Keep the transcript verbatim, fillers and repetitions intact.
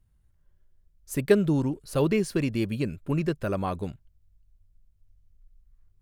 சிகந்தூரு சௌதேஸ்வரி தேவியின் புனிதத் தலமாகும்.